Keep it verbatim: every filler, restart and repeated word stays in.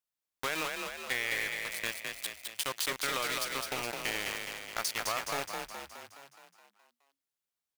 Bueno, eh, pues Chuck siempre lo ha visto como que hacia abajo.